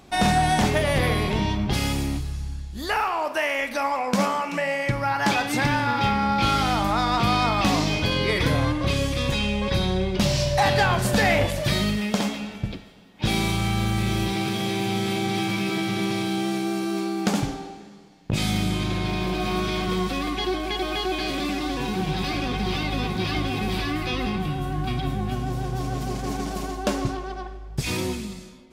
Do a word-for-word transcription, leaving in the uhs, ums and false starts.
Hey, Lord, they're gonna run me right out of town. Yeah. And downstairs.